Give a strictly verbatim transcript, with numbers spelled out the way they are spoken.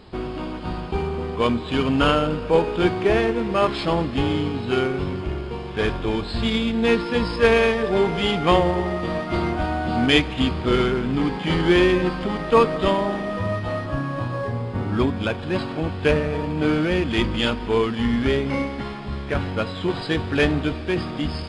Comme sur n'importe quelle marchandise, c'est aussi nécessaire aux vivants, mais qui peut nous tuer tout autant. L'eau de la Clairefontaine, elle est bien polluée, car sa source est pleine de pesticides.